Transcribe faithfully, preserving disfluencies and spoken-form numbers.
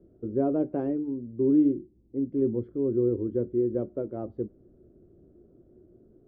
ज़्यादा टाइम दूरी इनके लिए मुश्किल जो हो जाती है जब तक आपसे